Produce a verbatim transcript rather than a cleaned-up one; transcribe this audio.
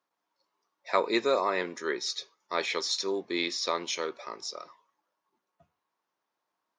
However I am dressed, I shall still be Sancho Panza.